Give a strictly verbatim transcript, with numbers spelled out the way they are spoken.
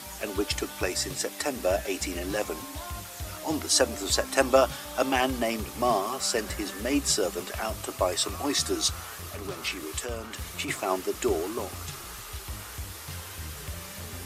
and which took place in September eighteen eleven. On the seventh of September, a man named Ma sent his maidservant out to buy some oysters, and when she returned, she found the door locked.